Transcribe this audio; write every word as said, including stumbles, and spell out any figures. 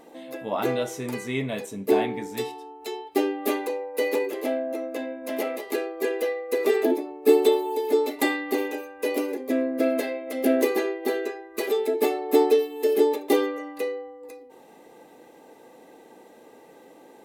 woanders hinsehen als in dein Gesicht.